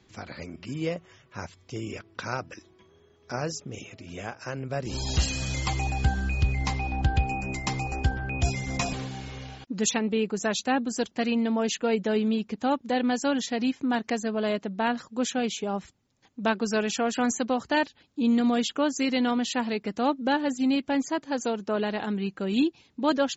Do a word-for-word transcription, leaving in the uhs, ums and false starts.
فرهنگی هفته قبل از مهریه انوری. دوشنبه گذشته بزرگترین نمایشگاه دائمی کتاب در مزار شریف مرکز ولایت بلخ گشایش یافت. با گزارش آژانس باختر، این نمایشگاه زیر نام شهر کتاب به هزینه پانصد هزار دلار آمریکایی با داشتن